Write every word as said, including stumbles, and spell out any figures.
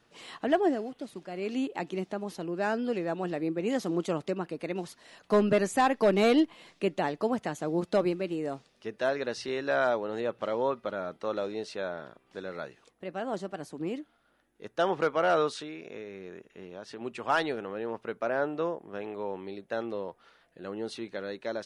Hablamos de Augusto Zuccarelli, a quien estamos saludando, le damos la bienvenida, son muchos los temas que queremos conversar con él. ¿Qué tal? ¿Cómo estás, Augusto? Bienvenido. ¿Qué tal, Graciela? Buenos días para vos y para toda la audiencia de la radio. ¿Preparado ya para asumir? Estamos preparados, sí. Eh, eh, hace muchos años que nos venimos preparando, vengo militando en la Unión Cívica Radical